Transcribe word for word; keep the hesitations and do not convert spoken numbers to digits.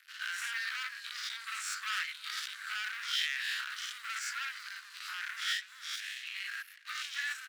Хорошая, хорошая, хорошая.